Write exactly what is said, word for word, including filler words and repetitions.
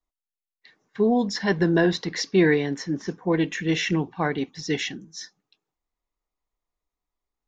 Foulds had the most experience and supported traditional party positions.